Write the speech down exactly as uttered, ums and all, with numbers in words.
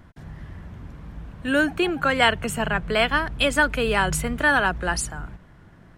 L'últim collar que s'arreplega és el que hi ha al centre de la plaça.